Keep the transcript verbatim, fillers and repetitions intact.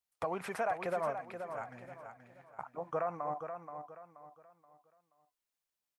طويل في فرق كده، يعني عندهم جيران اه